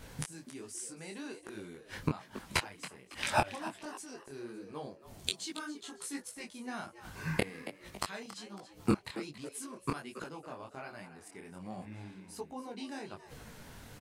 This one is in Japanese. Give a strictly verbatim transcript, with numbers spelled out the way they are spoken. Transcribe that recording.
続きを進める、まあ、体制、はい、このふたつの一番直接的な、えー、対峙の、まあ、対立までいくかどうかは分からないんですけれども、そこの利害が